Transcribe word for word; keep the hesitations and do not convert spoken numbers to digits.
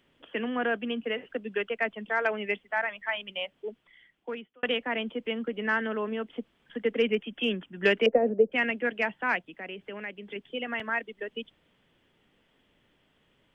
Se numără, bineînțeles, că Biblioteca Centrală a Universitară Mihai Eminescu, cu o istorie care începe încă din anul o mie opt sute treizeci și cinci, Biblioteca Județeană Gheorghe Asachi, care este una dintre cele mai mari biblioteci